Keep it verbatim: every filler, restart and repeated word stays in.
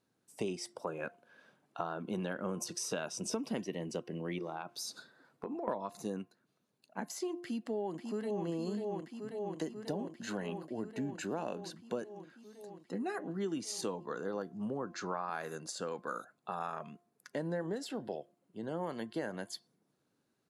face plant um, in their own success. And sometimes it ends up in relapse. But more often, I've seen people, including me, that don't drink or do drugs, but they're not really sober. They're like more dry than sober. Um, and they're miserable, you know? And again, that's